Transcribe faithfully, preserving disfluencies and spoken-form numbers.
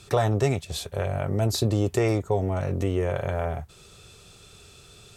Kleine dingetjes. Uh, mensen die je tegenkomen, die je... Uh,